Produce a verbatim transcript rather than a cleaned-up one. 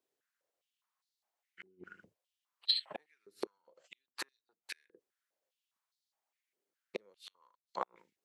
うん。だけどさ、言うて、だって、今さ、あの、